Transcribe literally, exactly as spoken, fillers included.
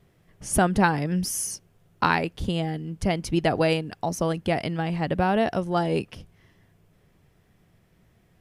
sometimes I can tend to be that way and also like get in my head about it of like,